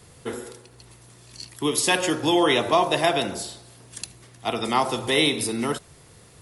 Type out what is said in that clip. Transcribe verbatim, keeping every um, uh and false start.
who have set your glory above the heavens. Out of the mouth of babes and nurses